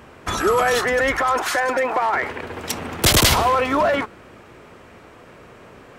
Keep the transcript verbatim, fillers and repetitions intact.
U A V recon standing by. Our U A V...